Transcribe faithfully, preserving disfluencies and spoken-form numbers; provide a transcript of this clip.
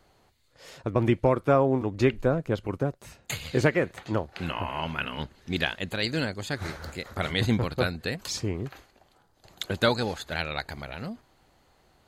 Et van dir, porta un objecte que has portat. ¿Es aquest? No. No, home, no. Mira, he traído una cosa que, que para mí es importante. Sí. Le tengo que mostrar a la cámara, ¿no?